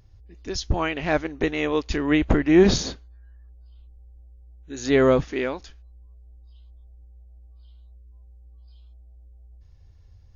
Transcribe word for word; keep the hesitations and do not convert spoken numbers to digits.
At this point, I haven't been able to reproduce the zero field.